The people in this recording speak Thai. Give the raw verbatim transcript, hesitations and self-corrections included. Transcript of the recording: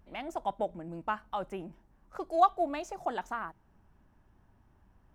แม่งสกปรกเหมือนมึงปะเอาจริงคือกูว่ากูไม่ใช่คนรักสะอาด